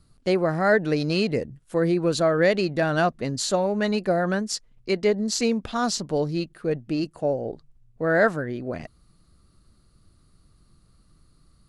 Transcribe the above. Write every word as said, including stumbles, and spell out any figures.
They were hardly needed, for he was already done up in so many garments it didn't seem possible he could be cold, wherever he went.